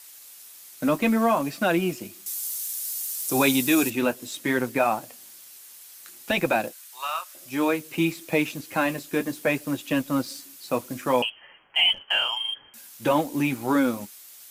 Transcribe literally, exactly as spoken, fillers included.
And don't get me wrong, it's not easy. The way you do it is you let the Spirit of God. Think about it. Love, joy, peace, patience, kindness, goodness, faithfulness, gentleness, self-control. Don't leave room